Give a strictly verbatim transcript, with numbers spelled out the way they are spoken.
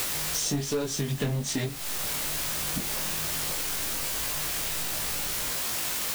C'est ça, c'est vitamine C.